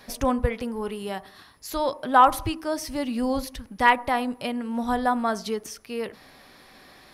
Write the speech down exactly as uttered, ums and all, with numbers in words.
stone pelting हो रही है. So loudspeakers were used that time in mohalla masjids के